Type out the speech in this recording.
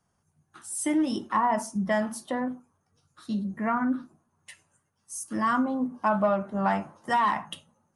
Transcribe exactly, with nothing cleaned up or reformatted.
“Silly ass, Dunster!” he grunted, “slamming about like that!